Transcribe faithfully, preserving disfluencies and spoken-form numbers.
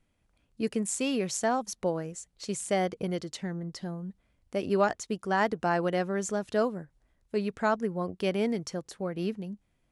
"You can see yourselves, boys," she said in a determined tone, "that you ought to be glad to buy whatever is left over, for you probably won't get in until toward evening.